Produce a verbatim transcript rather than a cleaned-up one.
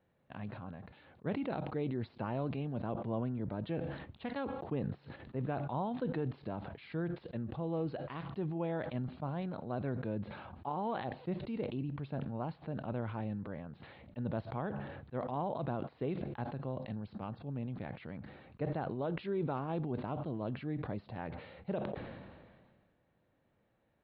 Iconic. Ready to upgrade your style game without blowing your budget? Check out Quince. They've got all the good stuff, shirts and polos, activewear, and fine leather goods, all at fifty to eighty percent less than other high-end brands. And the best part? They're all about safe, ethical, and responsible manufacturing. Get that luxury vibe without the luxury price tag. Hit up